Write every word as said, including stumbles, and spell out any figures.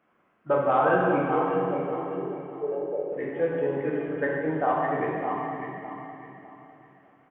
The balance between nature and temperature changes affecting the oxidation.